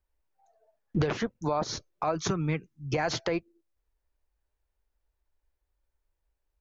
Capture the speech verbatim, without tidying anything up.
The ship was also made gas-tight.